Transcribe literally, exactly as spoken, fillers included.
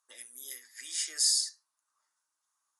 a mere vicious